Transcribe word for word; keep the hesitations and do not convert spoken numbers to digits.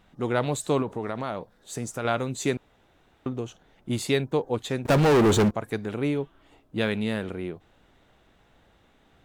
logramos todo lo programado. Se instalaron cien toldos y ciento ochenta módulos en Parques del Río y Avenida del Río.